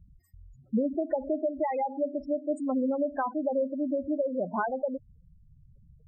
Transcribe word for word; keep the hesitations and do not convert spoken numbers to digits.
देश में कच्चे तेल के आयात में पिछले कुछ महीनों में काफी बढ़ोतरी देखी गई है। भारत